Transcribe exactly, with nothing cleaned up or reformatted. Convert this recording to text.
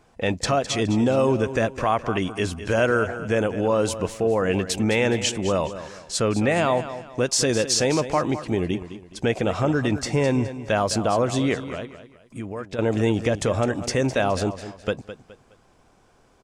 and touch and know that that property is better than it was before and it's managed well. So now, let's say that same apartment community is making one hundred ten thousand dollars a year, right? You worked on everything, you got to one hundred ten thousand dollars, but